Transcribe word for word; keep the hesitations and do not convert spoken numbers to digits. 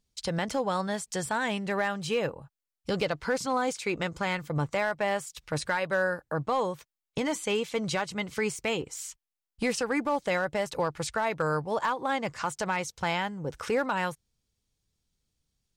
to mental wellness designed around you. You'll get a personalized treatment plan from a therapist, prescriber, or both in a safe and judgment-free space. Your Cerebral therapist or prescriber will outline a customized plan with clear milestones